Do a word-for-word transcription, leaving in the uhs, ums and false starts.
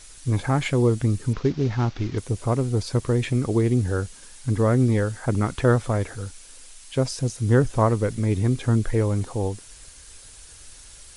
Natasha would have been completely happy if the thought of the separation awaiting her and drawing near had not terrified her, just as the mere thought of it made him turn pale and cold.